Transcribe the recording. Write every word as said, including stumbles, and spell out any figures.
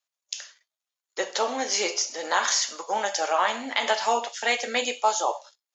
De tongersdei de nachts begûn it te reinen en dat hold op freedtemiddei pas op.